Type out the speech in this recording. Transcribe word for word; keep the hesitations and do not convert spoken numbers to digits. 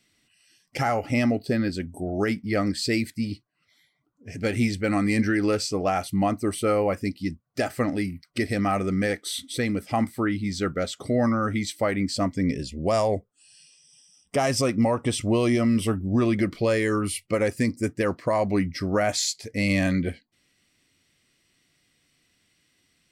Kyle Hamilton is a great young safety, but he's been on the injury list the last month or so. I think you definitely get him out of the mix. Same with Humphrey. He's their best corner. He's fighting something as well. Guys like Marcus Williams are really good players, but I think that they're probably dressed and